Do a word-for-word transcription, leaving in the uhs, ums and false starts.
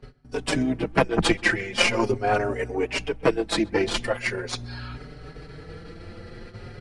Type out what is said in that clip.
The two dependency trees show the manner in which dependency-based structures